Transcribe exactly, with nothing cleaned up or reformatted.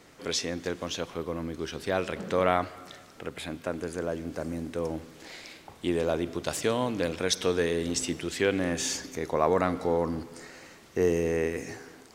Presidente del Consejo Económico y Social, rectora, representantes del Ayuntamiento y de la Diputación, del resto de instituciones que colaboran con eh,